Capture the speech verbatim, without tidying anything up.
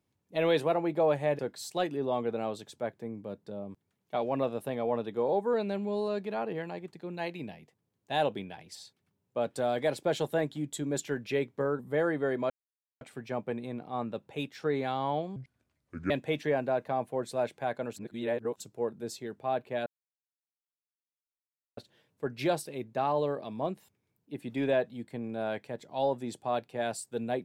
Anyways, why don't we go ahead? It took slightly longer than I was expecting, but um, got one other thing I wanted to go over, and then we'll uh, get out of here, and I get to go nighty-night. That'll be nice. But uh, I got a special thank you to Mister Jake Berg, very, very much for jumping in on the Patreon. Again, patreon.com forward slash pack underscore support this here podcast for just a dollar a month. If you do that, you can uh, catch all of these podcasts the night